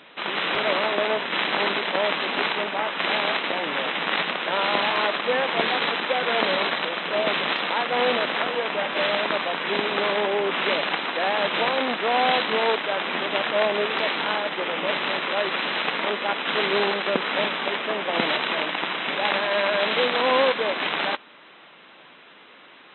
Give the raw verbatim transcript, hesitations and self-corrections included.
Standing over